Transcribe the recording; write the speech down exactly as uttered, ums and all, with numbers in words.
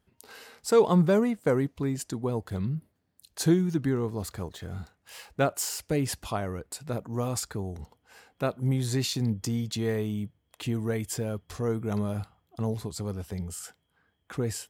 So I'm very, very pleased to welcome to the Bureau of Lost Culture that space pirate, that rascal, that musician, D J, curator, programmer, and all sorts of other things, Chris